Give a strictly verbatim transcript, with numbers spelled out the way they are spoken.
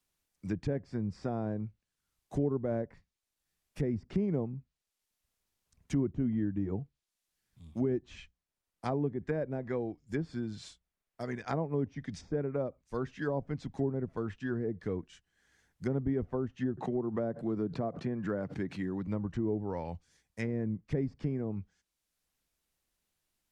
the Texans sign quarterback Case Keenum to a two-year deal, mm-hmm. which I look at that and I go, this is – I mean, I don't know that you could set it up. First-year offensive coordinator, first-year head coach, going to be a first-year quarterback with a top ten draft pick here with number two overall, and Case Keenum